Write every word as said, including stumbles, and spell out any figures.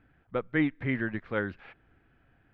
But Peter declares,